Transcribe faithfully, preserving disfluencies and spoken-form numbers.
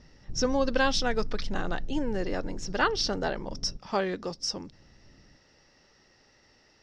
Så modebranschen har gått på knäna. Inredningsbranschen däremot har ju gått som